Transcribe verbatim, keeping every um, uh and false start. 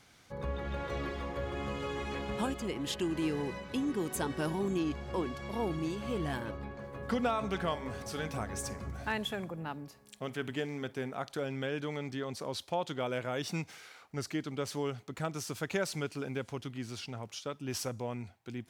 Heute im Studio Ingo Zamperoni und Romy Hiller. Guten Abend, willkommen zu den Tagesthemen. Einen schönen guten Abend. Und wir beginnen mit den aktuellen Meldungen, die uns aus Portugal erreichen. Und es geht um das wohl bekannteste Verkehrsmittel in der portugiesischen Hauptstadt Lissabon. Beliebt